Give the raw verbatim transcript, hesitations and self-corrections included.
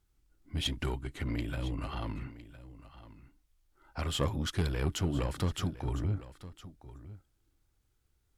med sin dukke kameler under ham. Har du så husket at lave to lofter og to gulve?